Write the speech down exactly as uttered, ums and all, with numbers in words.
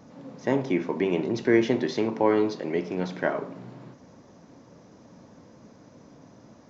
thank you for being an inspiration to Singaporeans and making us proud